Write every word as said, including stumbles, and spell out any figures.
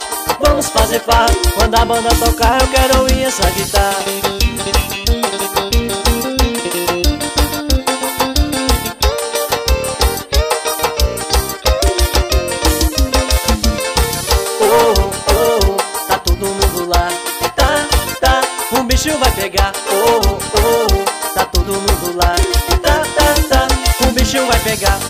Vamos fazer farra, quando a banda tocar eu quero ouvir essa guitarra. Oh, oh, tá todo mundo lá. Tá, tá, o bicho vai pegar. Oh, oh, tá todo mundo lá. Tá, tá, tá, o bicho vai pegar.